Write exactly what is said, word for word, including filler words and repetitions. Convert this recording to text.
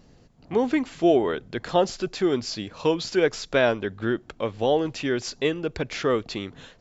Moving forward, the constituency hopes to expand the group of volunteers in the patrol team